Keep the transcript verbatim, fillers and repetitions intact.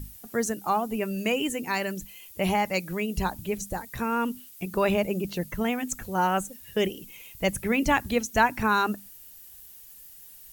offers and all the amazing items they have at green top gifts dot com, and go ahead and get your Clarence Claus hoodie. That's green top gifts dot com.